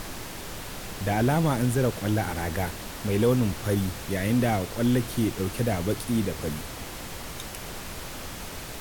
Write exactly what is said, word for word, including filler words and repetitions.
Da alama an zira ƙwallo a raga mai launin fari yayin da ƙwallo ke ɗauke da baƙi da fari.